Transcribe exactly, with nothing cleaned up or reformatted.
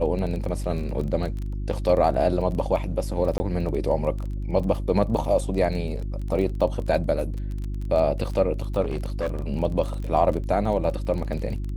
لو قلنا ان انت مثلا قدامك تختار على الاقل مطبخ واحد بس هو اللي هتاكل منه بقية عمرك، مطبخ بمطبخ اقصد يعني طريقة طبخ بتاعت بلد، فتختار تختار ايه؟ تختار المطبخ العربي بتاعنا ولا هتختار مكان تاني؟